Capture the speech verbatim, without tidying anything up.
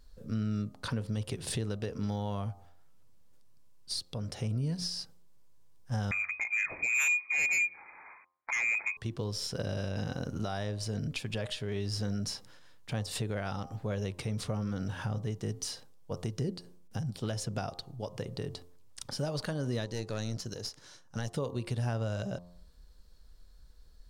um, kind of make it feel a bit more spontaneous. Um, people's uh, lives and trajectories, and trying to figure out where they came from and how they did what they did, and less about what they did. So that was kind of the idea going into this. And I thought we could have a